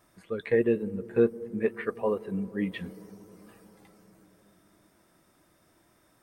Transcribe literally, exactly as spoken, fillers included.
It is located in the Perth Metropolitan Region.